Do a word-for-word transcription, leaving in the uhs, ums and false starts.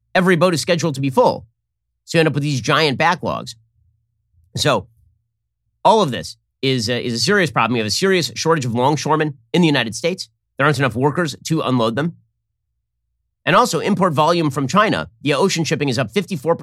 every boat is scheduled to be full. So you end up with these giant backlogs. So all of this is a, is a serious problem. We have a serious shortage of longshoremen in the United States. There aren't enough workers to unload them. And also import volume from China via ocean shipping is up fifty-four